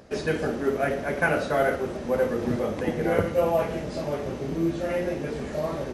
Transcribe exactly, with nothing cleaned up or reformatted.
It's a different group. I, I kind of started with whatever group I'm thinking of. You ever go like in something like the blues or anything? This was fun.